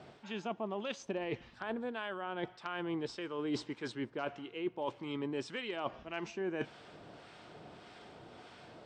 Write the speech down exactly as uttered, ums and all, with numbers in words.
Is up on the list today. Kind of an ironic timing to say the least because we've got the eight ball theme in this video, but I'm sure that